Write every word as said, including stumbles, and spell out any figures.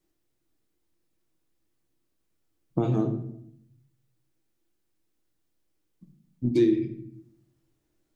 हाँ हाँ। जी।